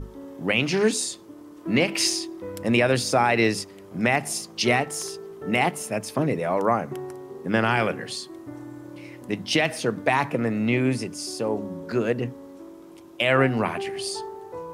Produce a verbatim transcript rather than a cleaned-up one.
Rangers, Knicks, and the other side is Mets, Jets, Nets. That's funny, they all rhyme. And then Islanders. The Jets are back in the news. It's so good. Aaron Rodgers.